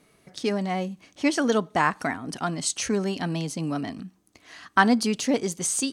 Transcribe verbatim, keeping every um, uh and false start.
Q and A, here's a little background on this truly amazing woman. Anna Dutra is the C